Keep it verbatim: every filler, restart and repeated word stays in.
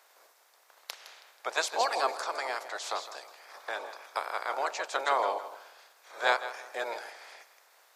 But this morning I'm coming after something, and I, I want you to know that in